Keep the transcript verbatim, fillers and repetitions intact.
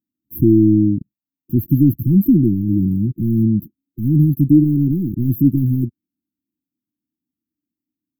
to just to get comfortable, you know, and I don't have to do that at all. I think I had